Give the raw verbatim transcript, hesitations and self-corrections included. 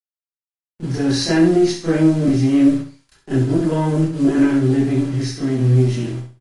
the Sandy Spring Museum and Woodlawn Manor Living History Museum.